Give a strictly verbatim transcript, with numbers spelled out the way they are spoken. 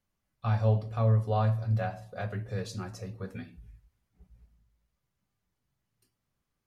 I hold the power of life and death for every person I take with me.